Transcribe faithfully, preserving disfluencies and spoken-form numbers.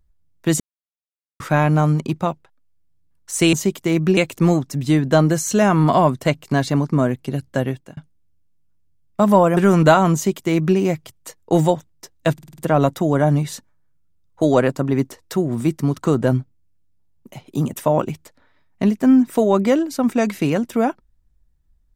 Precis stjärnan i papp. Se sikte i blekt motbjudande slem avtecknar sig mot mörkret där ute. Vad var det runda ansikte i blekt och vått efter alla tårar nyss? Håret har blivit tovigt mot kudden. Inget farligt. En liten fågel som flög fel, tror jag.